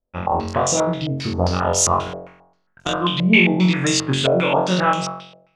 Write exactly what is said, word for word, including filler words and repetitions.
Was sagen die zu meiner Aussage? Also diejenigen, die sich bislang geäußert haben,